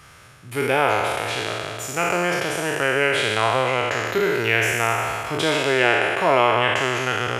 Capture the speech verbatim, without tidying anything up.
wydawać. Natomiast czasami pojawiają się nowe, których nie zna, chociażby jak kolonia różnego